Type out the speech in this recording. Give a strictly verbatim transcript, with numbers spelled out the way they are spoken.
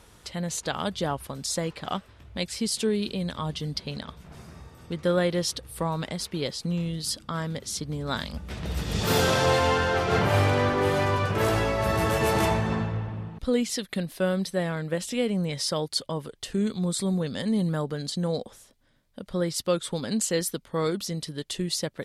Tennis star João Fonseca makes history in Argentina. With the latest from S B S News, I'm Sydney Lang. Police have confirmed they are investigating the assaults of two Muslim women in Melbourne's north. A police spokeswoman says the probes into the two separate